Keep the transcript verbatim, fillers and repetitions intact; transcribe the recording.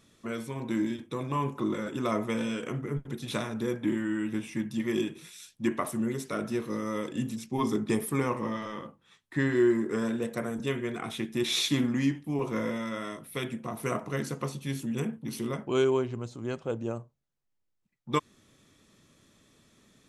Maison de ton oncle, il avait un, un petit jardin de, je, je dirais, de parfumerie, c'est-à-dire euh, il dispose des fleurs euh, que euh, les Canadiens viennent acheter chez lui pour euh, faire du parfum après. Je ne sais pas si tu te souviens de cela. Oui, oui, je me souviens très bien.